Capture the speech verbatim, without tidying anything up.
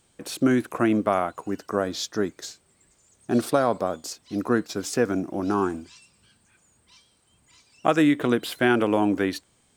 It's smooth cream bark with grey streaks, and flower buds in groups of seven or nine. Other eucalypts found along these